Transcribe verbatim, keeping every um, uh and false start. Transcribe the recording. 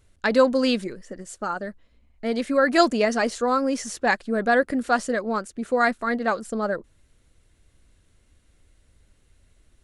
"I don't believe you," said his father, "and if you are guilty, as I strongly suspect, you had better confess it at once, before I find it out in some other